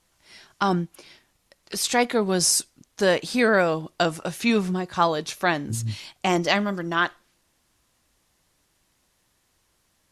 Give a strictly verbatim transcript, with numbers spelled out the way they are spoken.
Um, Stryker was the hero of a few of my college friends. Mm-hmm. And I remember not